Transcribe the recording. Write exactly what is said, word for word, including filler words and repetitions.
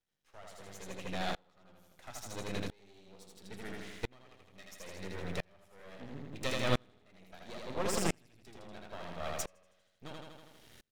price range they're looking at, what kind of customer they're going to be, what sort of delivery. They might be looking next day delivery day offer it. You don't know any of that yet. But what are some things you can do on that buying guide? Not